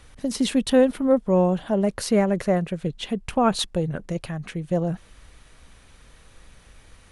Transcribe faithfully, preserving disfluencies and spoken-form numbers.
Since his return from abroad, Alexei Alexandrovich had twice been at their country villa.